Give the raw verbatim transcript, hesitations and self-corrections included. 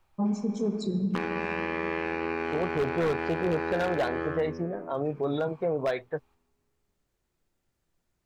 আমার সহ্য হচ্ছে না। তোমার সহ্য হচ্ছে কি হচ্ছে না আমি জানতে চাইছি না, আমি বললাম কি আমি বাইকটা